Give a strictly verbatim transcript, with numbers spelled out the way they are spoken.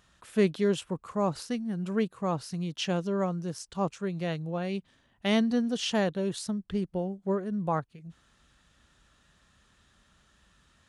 Figures were crossing and recrossing each other on this tottering gangway, and in the shadows some people were embarking.